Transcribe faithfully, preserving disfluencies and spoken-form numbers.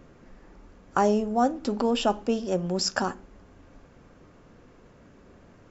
I want to go shopping in Muscat